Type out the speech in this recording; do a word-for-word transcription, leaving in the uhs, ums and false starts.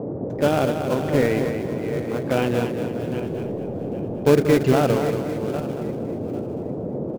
Claro, ok, macana. Porque claro,